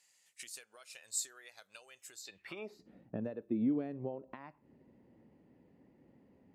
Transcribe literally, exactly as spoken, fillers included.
She said Russia and Syria have no interest in peace and that if the U N won't act